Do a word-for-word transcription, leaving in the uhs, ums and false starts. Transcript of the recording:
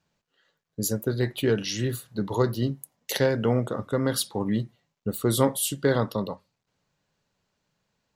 Les intellectuels juifs de Brody créent donc un commerce pour lui, le faisant superintendant.